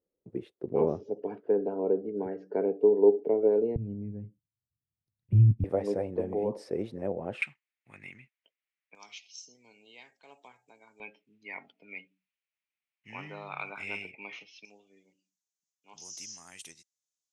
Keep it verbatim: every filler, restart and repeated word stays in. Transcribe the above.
Bicho, tô Nossa, boa. essa parte é da hora demais, cara. Eu tô louco pra ver ela em anime, velho. E vai Muito sair em dois mil e vinte e seis, né? Eu acho. O anime. Eu acho que sim, mano. E é aquela parte da garganta do diabo também. Quando hum, a garganta é. começa a se mover, velho. Nossa. Bom demais, Dede.